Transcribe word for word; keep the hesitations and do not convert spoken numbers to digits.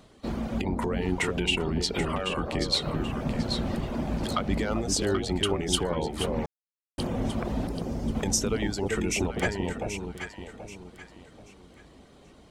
Ingrained traditions and hierarchies. I began the series in twenty twelve. Instead of using traditional pain,